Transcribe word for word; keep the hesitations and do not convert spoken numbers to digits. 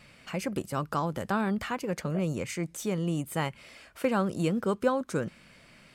还是比较高的。当然他这个承认也是建立在非常严格标准